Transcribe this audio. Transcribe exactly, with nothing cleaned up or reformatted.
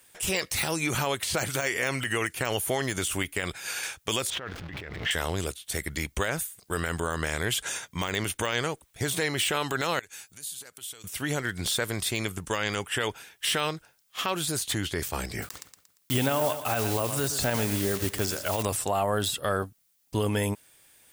Can't tell you how excited I am to go to California this weekend, but let's start at the beginning, shall we? Let's take a deep breath, remember our manners. My name is Brian Oak. His name is Sean Bernard. This is episode three hundred seventeen of the Brian Oak Show. Sean, how does this Tuesday find you? You know, I love this time of the year because all the flowers are blooming.